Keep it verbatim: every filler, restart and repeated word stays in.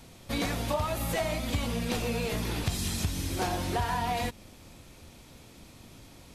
You've forsaken me, my life.